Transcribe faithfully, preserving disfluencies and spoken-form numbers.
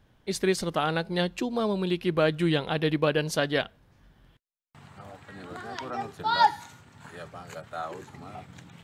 Istri serta anaknya cuma memiliki baju yang ada di badan saja. Penyebabnya kurang jelas, ya Pak, nggak tahu cuma